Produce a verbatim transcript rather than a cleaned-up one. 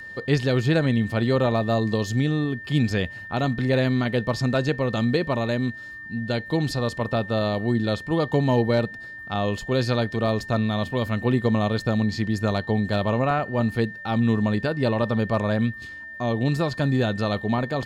És lleugerament inferior a la del dos mil quinze. Ara ampliarem aquest percentatge, però també parlarem de com s'ha despertat avui l'Espluga, com ha obert els col·legis electorals tant a l'Espluga de Francolí com a la resta de municipis de la Conca de Barberà. Ho han fet amb normalitat i alhora també parlarem alguns dels candidats a la comarca, els